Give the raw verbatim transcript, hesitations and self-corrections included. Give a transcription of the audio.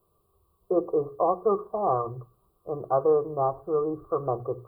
It is also found in other naturally fermented